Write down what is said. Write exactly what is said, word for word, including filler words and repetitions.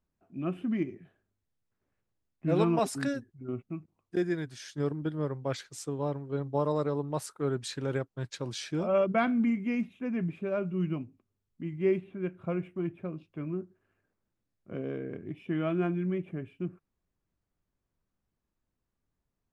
Nasıl bir Elon düzen olduğunu Musk'ı düşünüyorsun? dediğini düşünüyorum. Bilmiyorum başkası var mı? Benim bu aralar Elon Musk öyle bir şeyler yapmaya çalışıyor. Ee, Ben Bill Gates'le de bir şeyler duydum. Bill Gates'le de karışmaya çalıştığını, e, işte yönlendirmeye çalıştığını